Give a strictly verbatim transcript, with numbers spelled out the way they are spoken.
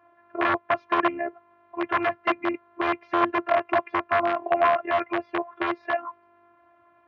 rappas pärineb, kuid ometigi võiks eeldada, et lapsed on oma järglassuhtluisse.